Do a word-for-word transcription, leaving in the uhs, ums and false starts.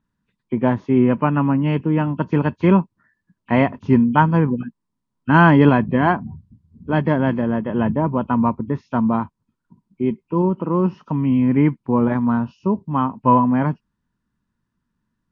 dikasih apa namanya itu yang kecil-kecil kayak jintan tapi bukan. Nah, ya lada, lada, lada, lada, lada buat tambah pedes, tambah itu terus kemiri boleh masuk, bawang merah